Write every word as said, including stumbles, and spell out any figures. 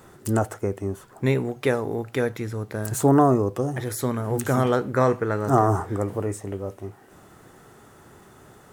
नथ कहते हैं उसको। नहीं वो क्या वो क्या चीज़ होता है? सोना ही होता है। अच्छा सोना, वो कहाँ गाल पे लगाते हैं? हाँ गाल पर ऐसे लगाते हैं।